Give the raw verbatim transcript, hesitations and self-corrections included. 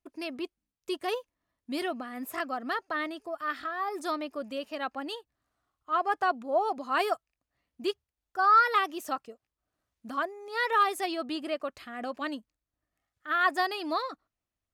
उठ्नेबित्तिकै मेरो भान्साघरमा पानीको आहाल जमेको देखेर पनि अब त भो भयो, दिक्क लागिसक्यो। धन्य रहेछ यो बिग्रेको ठाँडो पनि। आज नै म